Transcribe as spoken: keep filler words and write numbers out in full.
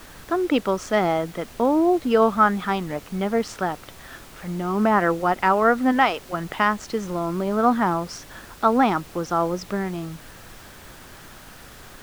Some people said that old Johann Heinrich never slept, for no matter what hour of the night went past his lonely little house, a lamp was always burning.